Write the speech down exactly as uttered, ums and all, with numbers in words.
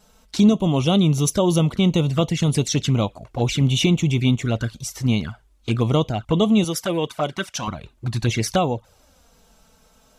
Kino Pomorzanin zostało zamknięte w dwa tysiące trzecim roku, po osiemdziesięciu dziewięciu latach istnienia. Jego wrota ponownie zostały otwarte wczoraj. Gdy to się stało,